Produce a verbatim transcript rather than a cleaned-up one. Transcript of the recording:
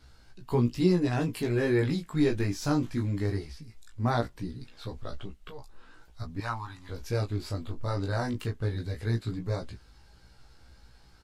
contiene anche le reliquie dei santi ungheresi, martiri soprattutto. Abbiamo ringraziato il Santo Padre anche per il decreto di beatitudine.